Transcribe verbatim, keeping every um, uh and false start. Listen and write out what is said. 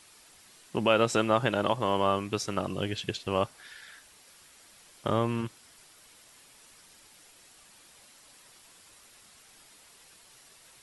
Wobei das im Nachhinein auch nochmal ein bisschen eine andere Geschichte war. Ähm,